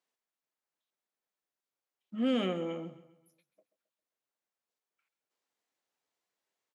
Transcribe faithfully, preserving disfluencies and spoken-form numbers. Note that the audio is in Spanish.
Hmm.